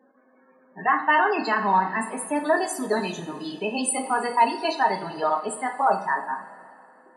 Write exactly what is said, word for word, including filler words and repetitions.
رهبران جهان از استقلال سودان جنوبی به حیث تازه‌ترین کشور دنیا استقبال کردند.